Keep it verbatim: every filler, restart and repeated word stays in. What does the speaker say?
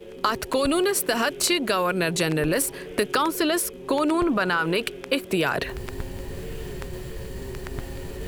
اتھ قونوٗنس تحت چھِ گورنر جنرلس تہٕ کونسلس قونوٗن بناونٕکۍ اختیار۔